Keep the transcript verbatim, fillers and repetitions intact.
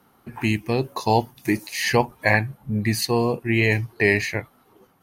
People cope with shock and disorientation.